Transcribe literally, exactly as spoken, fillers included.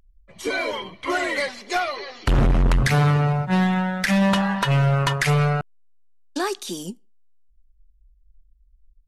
Two, three, let's go! Likey